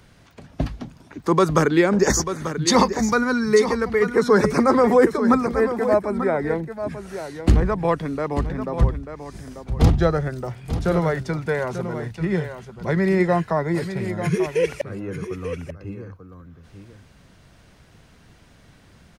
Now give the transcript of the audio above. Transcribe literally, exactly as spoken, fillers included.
तो बस भर लिया हम, जैसे बस भर लिया। जो कंबल में लेके लपेट के सोया था ना मैं, वही कंबल लपेट के वापस भी आ गया वापस भी आ गया भाई साहब बहुत ठंडा है, बहुत ठंडा बहुत ठंडा बहुत ठंडा बहुत ज्यादा ठंडा। चलो भाई चलते हैं यहाँ से पहले, ठीक है भाई। मेरी एक आंख आ गई, अच्छा एक आंख आ गई भाई। ये देखो लौंडे, ठीक है ठीक है।